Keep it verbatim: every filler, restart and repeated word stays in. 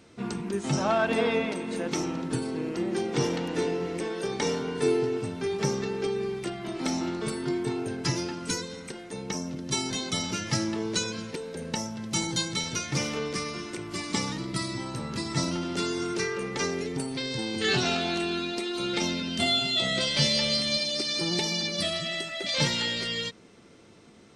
सारे शरीर से